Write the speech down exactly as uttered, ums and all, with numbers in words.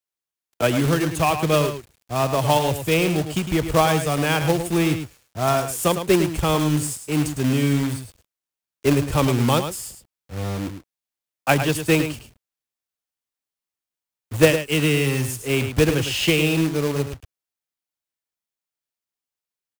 Uh, you heard him talk about uh, the Hall of Fame. We'll keep you apprised on that. Hopefully uh, something comes into the news in the coming months. Um, I just think that it is a bit of a shame that over the